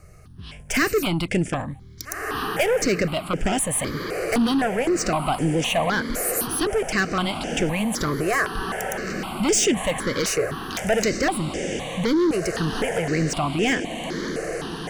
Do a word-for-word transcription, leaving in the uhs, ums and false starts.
Tap again to confirm. It'll take a bit for processing, and then a reinstall button will show up. Simply tap on it to reinstall the app. This should fix the issue, but if it doesn't, then you need to completely reinstall the app.